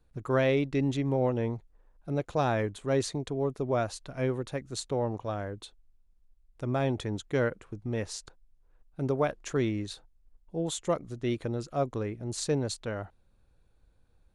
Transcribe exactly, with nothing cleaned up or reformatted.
The grey, dingy morning, and the clouds racing toward the west to overtake the storm clouds, the mountains girt with mist, and the wet trees, all struck the deacon as ugly and sinister.